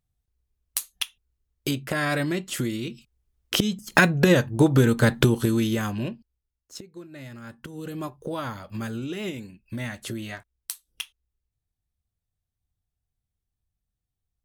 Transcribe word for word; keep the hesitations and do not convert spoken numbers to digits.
I kare me cwer kic adek gubedo ka tuk I wi yamo ci guneno ature makwar maleng me acwiya.